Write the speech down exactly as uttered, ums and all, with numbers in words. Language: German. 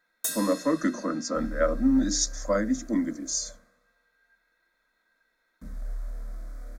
vom Erfolg gekrönt sein werden, ist freilich ungewiss.